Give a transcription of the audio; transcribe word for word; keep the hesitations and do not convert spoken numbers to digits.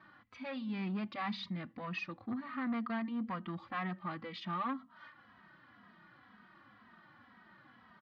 طی یه جشن با شکوه همگانی با دختر پادشاه